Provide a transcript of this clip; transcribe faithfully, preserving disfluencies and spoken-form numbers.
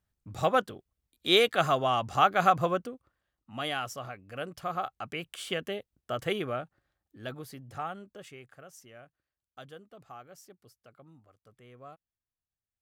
भवतु एकः वा भागः भवतु, मया सः ग्रन्थः अपेक्ष्यते तथैव लघुसिद्धान्तशेखरस्य अजन्तभागस्य पुस्तकं वर्तते वा